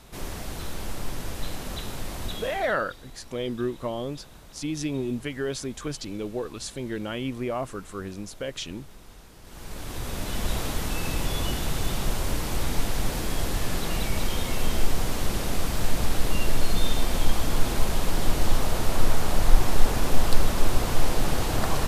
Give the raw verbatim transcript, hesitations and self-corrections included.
"There!" exclaimed Brute Collins, seizing and vigorously twisting the wartless finger naively offered for his inspection.